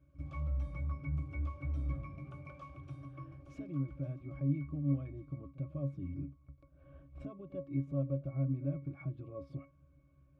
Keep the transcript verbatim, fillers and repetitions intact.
سليم الفهد يحييكم وإليكم التفاصيل. ثبتت إصابة عاملة في الحجر الصحي